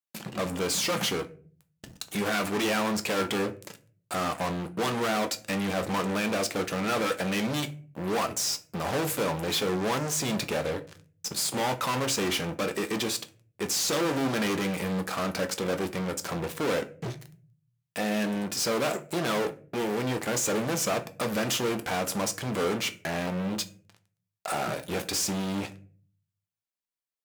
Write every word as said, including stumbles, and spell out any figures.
of this structure, you have Woody Allen's character uh, on one route, and you have Martin Landau's character on another, and they meet once in the whole film. They show one scene together. It's a small conversation, but it, it just, it's so illuminating in the context of everything that's come before it. And so that, you know, when you're kind of setting this up, eventually the paths must converge, and uh, you have to see